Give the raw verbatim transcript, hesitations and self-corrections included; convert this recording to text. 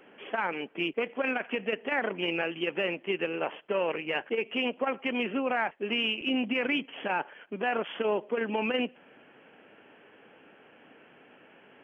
santi, è quella che determina gli eventi della storia e che in qualche misura li indirizza verso quel momento